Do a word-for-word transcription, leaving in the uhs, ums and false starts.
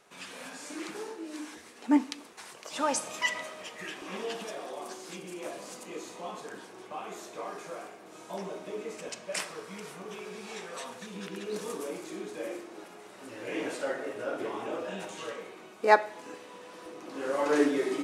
Come on, get the choice. C B S is sponsored by Star Trek. On the biggest and best reviewed movie of the year on D V D and Blu-ray Tuesday. Yeah, they're gonna start getting ugly, you know that. Yep. They're already